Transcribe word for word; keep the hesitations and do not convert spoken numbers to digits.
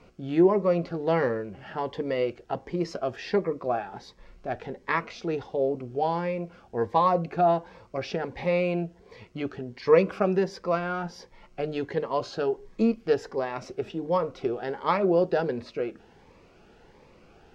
you are going to learn how to make a piece of sugar glass that can actually hold wine or vodka or champagne. You can drink from this glass, and you can also eat this glass if you want to, and I will demonstrate.